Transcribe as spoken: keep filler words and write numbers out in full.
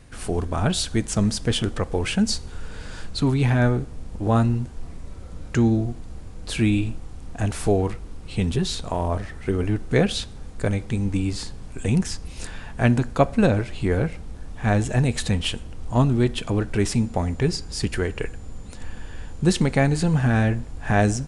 four bars with some special proportions. So we have one, two, three and four hinges or revolute pairs connecting these links, and the coupler here has an extension on which our tracing point is situated. This mechanism had has